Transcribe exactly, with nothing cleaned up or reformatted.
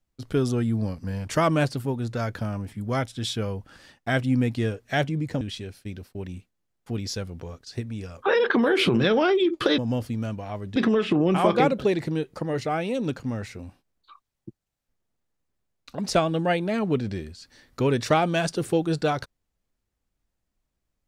pills all you want, man. Try master focus dot com. If you watch the show, after you make your after you become your fee to forty, forty-seven bucks, hit me up. Play the commercial, man. Why you play a monthly member? I would do the commercial one. I got to play the com commercial. I am the commercial. I'm telling them right now what it is. Go to try master focus dot com.